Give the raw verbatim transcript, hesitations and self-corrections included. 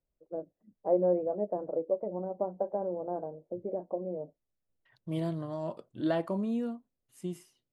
Claro. Ay, no, dígame tan rico que es una pasta carbonara. No sé si la has comido. Mira, no, la he comido, sí, sí,